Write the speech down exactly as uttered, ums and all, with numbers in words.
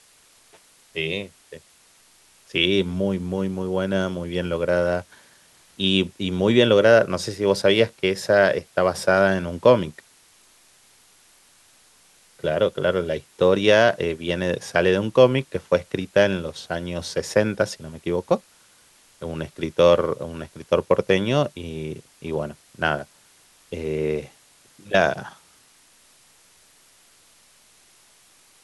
Sí, sí. Sí, muy, muy, muy buena, muy bien lograda. Y, y muy bien lograda, no sé si vos sabías que esa está basada en un cómic. Claro, claro, la historia eh, viene, sale de un cómic que fue escrita en los años sesenta, si no me equivoco, un escritor, un escritor porteño y, y bueno, nada. eh, la,